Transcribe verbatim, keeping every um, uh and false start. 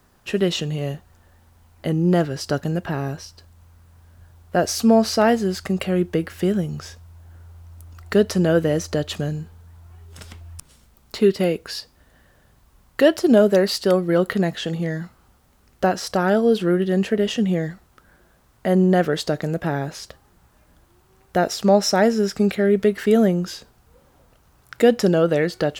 tradition here, and never stuck in the past. That small sizes can carry big feelings. Good to know there's Dutchmen. Two takes. Good to know there's still real connection here. That style is rooted in tradition here, and never stuck in the past. That small sizes can carry big feelings. Good to know there's Dutchmen.